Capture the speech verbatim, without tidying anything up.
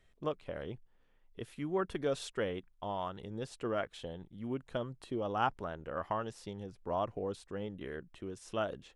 Look, Harry, if you were to go straight on in this direction, you would come to a Laplander harnessing his broad-horsed reindeer to his sledge.